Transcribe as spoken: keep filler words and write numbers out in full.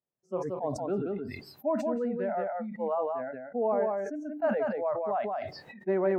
of responsibilities. Fortunately, there are people out there who are sympathetic to our plight. They write